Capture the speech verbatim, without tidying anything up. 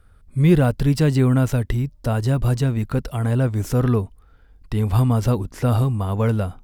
मी रात्रीच्या जेवणासाठी ताज्या भाज्या विकत आणायला विसरलो तेव्हा माझा उत्साह मावळला.